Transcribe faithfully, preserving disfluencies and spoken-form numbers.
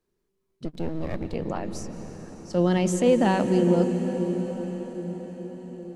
to do in their everyday lives. So when I say that, we look